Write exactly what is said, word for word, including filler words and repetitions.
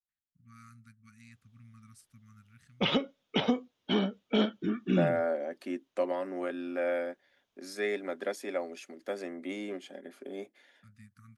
بقى عندك بقى ايه طابور المدرسة طبعا الرخم. ده اكيد طبعا، وال الزي المدرسي لو مش ملتزم بيه مش عارف ايه. دي